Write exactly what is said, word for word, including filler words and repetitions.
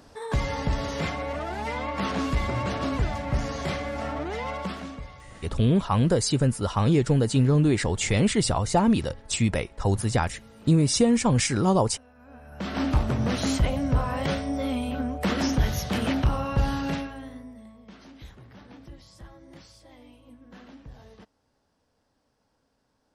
同行的细分子行业中的竞争对手全是小虾米的具备投资价值，因为先上市捞到钱。